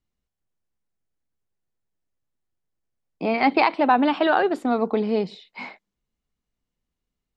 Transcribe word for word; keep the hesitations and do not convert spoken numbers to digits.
يعني انا في اكله بعملها حلوه قوي بس ما باكلهاش.